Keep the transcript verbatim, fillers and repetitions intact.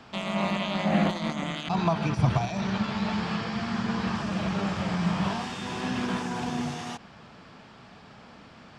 Mamma geht vorbei.